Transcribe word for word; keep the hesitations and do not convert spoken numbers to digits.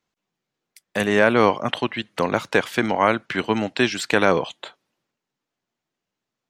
Elle est alors introduite dans l'artère fémorale puis remontée jusqu'à l'aorte.